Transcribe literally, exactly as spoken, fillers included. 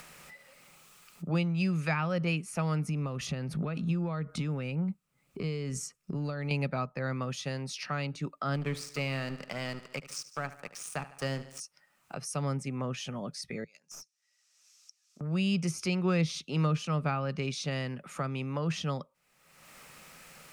When you validate someone's emotions, what you are doing is learning about their emotions, trying to understand and express acceptance of someone's emotional experience. We distinguish emotional validation from emotional